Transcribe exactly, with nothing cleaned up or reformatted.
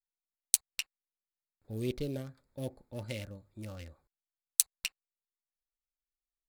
Owetena ok ohero nyoyo.